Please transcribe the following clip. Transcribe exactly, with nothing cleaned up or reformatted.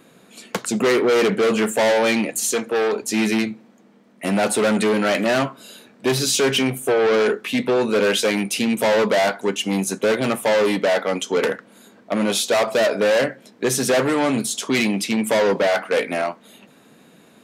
It's a great way to build your following. It's simple, it's easy, and that's what I'm doing right now. This is searching for people that are saying team follow back, which means that they're going to follow you back on Twitter. I'm going to stop that there. This is everyone that's tweeting team follow back right now.